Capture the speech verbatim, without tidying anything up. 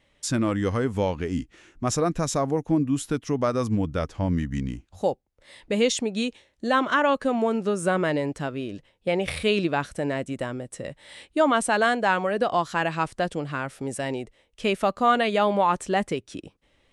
سناریوهای واقعی. مثلا تصور کن دوستت رو بعد از مدت‌ها می‌بینی. خب بهش میگی لم اراک منذ زمن طویل، یعنی خیلی وقت ندیدمته. یا مثلا در مورد آخر هفته‌تون حرف میزنید، کیف کان یوم عطلتکی.